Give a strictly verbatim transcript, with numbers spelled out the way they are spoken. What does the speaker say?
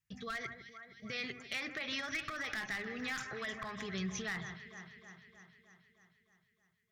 habitual del El Periódico de Cataluña o El Confidencial.